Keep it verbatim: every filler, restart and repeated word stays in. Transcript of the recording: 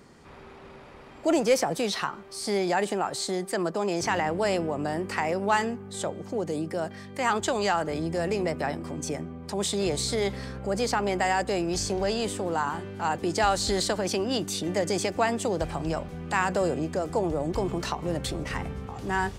牯岭街小剧场是姚立群老师这么多年下来为我们台湾守护的一个非常重要的一个另类表演空间，同时也是国际上面大家对于行为艺术啦啊比较是社会性议题的这些关注的朋友，大家都有一个共融、共同讨论的平台。好，那